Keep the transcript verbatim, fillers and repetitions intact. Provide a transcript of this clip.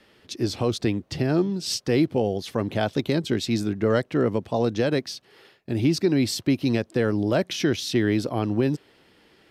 is hosting Tim Staples from Catholic Answers. He's the director of apologetics, and he's going to be speaking at their lecture series on Wednesday.